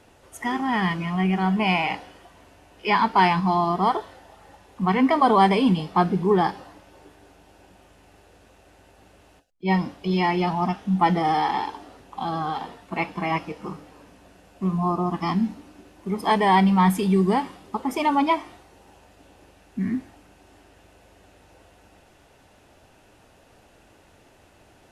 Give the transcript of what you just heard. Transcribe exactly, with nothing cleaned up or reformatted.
Sekarang yang lagi rame, yang apa? Yang horor. Kemarin kan baru ada ini, pabrik gula. Yang iya yang orang pada eh, teriak-teriak gitu. Film horor kan. Terus ada animasi juga. Apa sih namanya? Hmm?